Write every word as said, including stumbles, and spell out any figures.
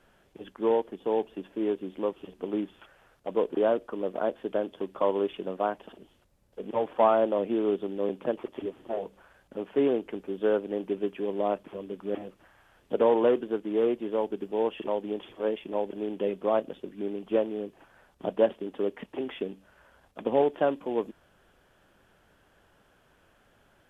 his growth, his hopes, his fears, his loves, his beliefs about the outcome of accidental correlation of atoms. That no fire, no heroism, no intensity of thought and feeling can preserve an individual life beyond the grave. That all labours of the ages, all the devotion, all the inspiration, all the noonday brightness of human genuine are destined to extinction. And the whole temple of